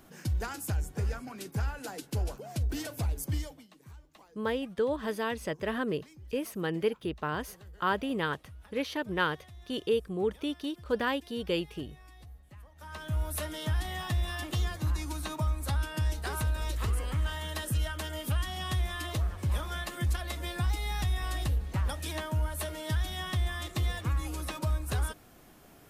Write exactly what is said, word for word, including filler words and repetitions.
Dancers, they are monitor like power. Be a vibes, be a weed. मई दो हज़ार सत्रह में इस मंदिर के पास आदिनाथ, ऋषभनाथ की एक मूर्ति की खुदाई की गई थी।